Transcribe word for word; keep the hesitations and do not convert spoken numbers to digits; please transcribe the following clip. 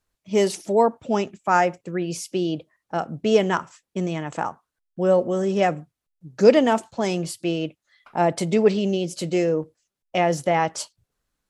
his four point five three speed uh, be enough in the N F L? Will will he have good enough playing speed uh, to do what he needs to do as that